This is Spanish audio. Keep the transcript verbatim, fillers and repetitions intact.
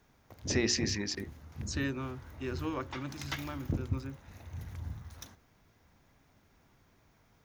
Sí, sí, sí, sí. Sí, no, y eso actualmente sí es un mame, entonces no sé.